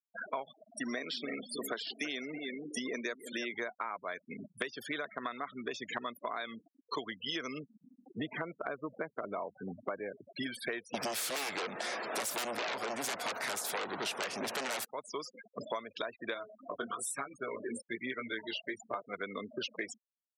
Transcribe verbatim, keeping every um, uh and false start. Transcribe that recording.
auch die Menschen zu verstehen, die in der Pflege arbeiten. Welche Fehler kann man machen, welche kann man vor allem korrigieren? Wie kann es also besser laufen bei der vielfältigen Pflege? Das werden wir auch in dieser Podcast-Folge besprechen. Ich bin Ralf Potzus und freue mich gleich wieder auf interessante und inspirierende Gesprächspartnerinnen und Gesprächspartner.